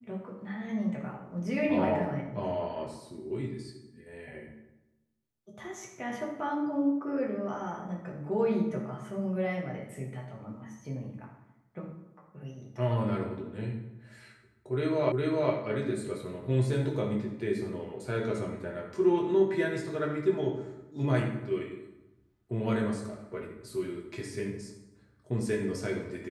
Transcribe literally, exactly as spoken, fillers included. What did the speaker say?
ろく、しちにんとか、もうじゅうにんはいかない。ああ、ああ、すごいですよね。確かショパンコンクールはなんかごいとかそんぐらいまでついたと思います、順位が。ろくいとああ、か。なるほどね。これは、これは、あれですか、その本戦とか見てて、その、さやかさんみたいなプロのピアニストから見ても、うまいと思われますか？やっぱり、そういう決戦、本戦の最後に出て